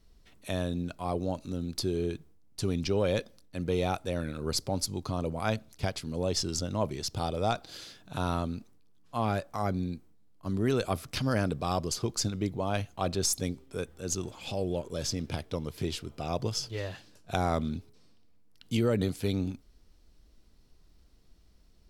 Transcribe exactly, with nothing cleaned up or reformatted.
and I want them to to enjoy it and be out there in a responsible kind of way. Catch and release is an obvious part of that. Um, I, I'm I'm really I've come around to barbless hooks in a big way. I just think that there's a whole lot less impact on the fish with barbless. Yeah. Um, Euro nymphing